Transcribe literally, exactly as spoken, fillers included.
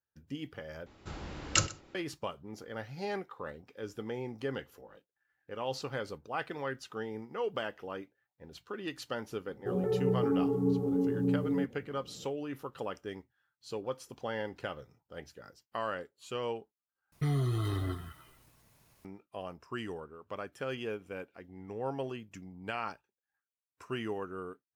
D-pad, face buttons, and a hand crank as the main gimmick for it. It also has a black and white screen, no backlight, and is pretty expensive at nearly two hundred dollars. But I figured Kevin may pick it up solely for collecting. So what's the plan, Kevin? Thanks, guys. All right, so on pre-order, but I tell you that I normally do not pre-order